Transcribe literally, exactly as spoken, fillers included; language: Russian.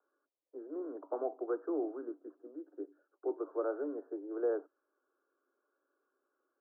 Изменник помог Пугачеву вылезти из кибитки, в подлых выражениях изъявляя